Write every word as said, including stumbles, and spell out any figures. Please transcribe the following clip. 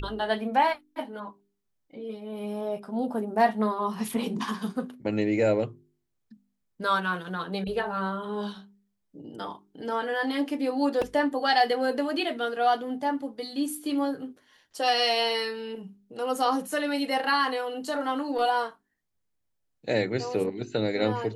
andata d'inverno e comunque l'inverno è fredda. Ma nevicava? No, no, no, no, nevicava. No, no, non ha neanche piovuto il tempo. Guarda, devo, devo dire, abbiamo trovato un tempo bellissimo. Cioè, mm, non lo so, il sole mediterraneo, non c'era una nuvola. Eh, Siamo questo, stati questa è una gran fortuna.